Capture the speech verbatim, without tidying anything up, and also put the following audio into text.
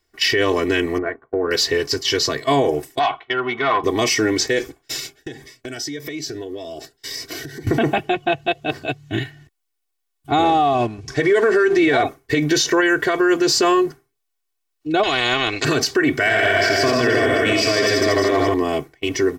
chill, and then when that chorus hits, it's just like, oh fuck, here we go, the mushrooms hit and I see a face in the wall. um have you ever heard the uh, Pig Destroyer cover of this song? No, I haven't. Oh, it's pretty bad. It's on their B-sides. It's on uh, Painter of